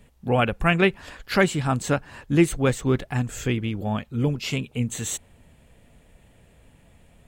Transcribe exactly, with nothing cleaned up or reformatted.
Ryder Prangley, Tracy Hunter, Liz Westwood and Phoebe White launching into